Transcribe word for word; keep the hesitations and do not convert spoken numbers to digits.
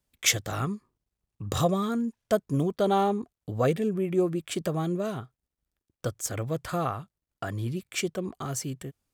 क्षताम्, भवान् तत् नूतनां वैरल् वीडियो वीक्षितवान् वा? तत् सर्वथा अनिरीक्षितम् आसीत्।